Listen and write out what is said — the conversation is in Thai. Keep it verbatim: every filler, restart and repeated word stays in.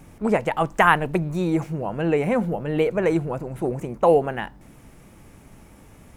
กูอยากจะเอาจานไปยีหัวมันเลยให้หัวมันเละไปเลยหัวสูงๆสิงโตมันอะ